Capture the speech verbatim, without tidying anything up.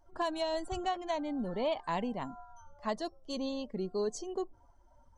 하면 생각나는 노래 아리랑. 가족끼리 그리고 친구